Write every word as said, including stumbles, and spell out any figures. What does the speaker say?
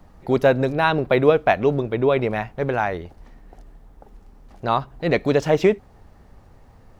กูจะนึกหน้ามึงไปด้วยแปะรูปมึงไปด้วยดีไหมไม่เป็นไรเนาะเดี๋ยวกูจะใช้ชีวิต